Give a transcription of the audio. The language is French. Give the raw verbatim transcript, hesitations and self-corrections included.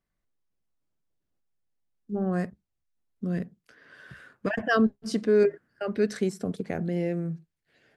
Ouais, ouais. Ouais, c'est un petit peu, un peu triste en tout cas, mais.